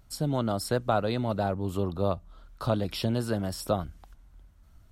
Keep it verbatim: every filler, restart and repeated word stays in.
لباس مناسب برای مادربزرگا، کالکشن زمستان.